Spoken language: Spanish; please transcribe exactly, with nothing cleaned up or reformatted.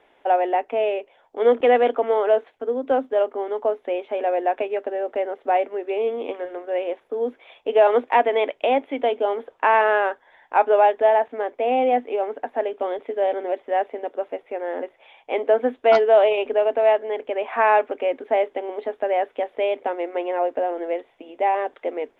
La verdad que uno quiere ver como los frutos de lo que uno cosecha y la verdad que yo creo que nos va a ir muy bien en el nombre de Jesús y que vamos a tener éxito y que vamos a aprobar todas las materias y vamos a salir con éxito de la universidad siendo profesionales. Entonces, Pedro, eh, creo que te voy a tener que dejar porque tú sabes, tengo muchas tareas que hacer. También mañana voy para la universidad, que me